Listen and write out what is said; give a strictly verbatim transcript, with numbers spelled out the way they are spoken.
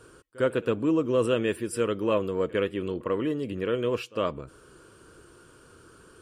как это было глазами офицера Главного оперативного управления Генерального штаба.